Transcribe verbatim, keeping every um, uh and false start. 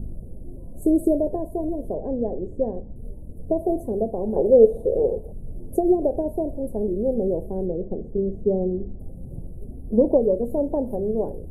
新鲜的大蒜用手按压一下，都非常的饱满硬实。这样的大蒜通常里面没有发霉，很新鲜。如果有的蒜瓣很软，